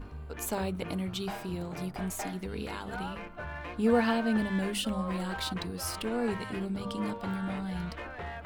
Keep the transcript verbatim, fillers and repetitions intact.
Outside the energy field, you can see the reality. You are having an emotional reaction to a story that you were making up in your mind.